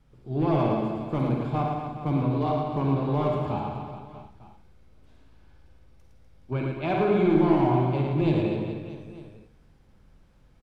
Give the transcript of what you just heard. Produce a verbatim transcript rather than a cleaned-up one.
Love from the cup, from the love, from the love cup. Whenever you're wrong, admit it.